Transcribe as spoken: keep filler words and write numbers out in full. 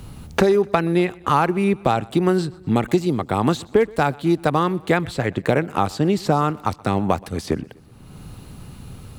تھٲیِو پنٛنہِ R V پارکہِ منٛز مرکٔزی مقامس پٮ۪ٹھ تاکہ تمام کیمپ سائٹہٕ کرن آسٲنی سان اتھ تام وتھ حٲصِل۔